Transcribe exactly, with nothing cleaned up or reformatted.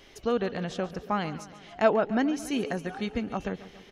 exploded in a show of defiance at what many see as the creeping author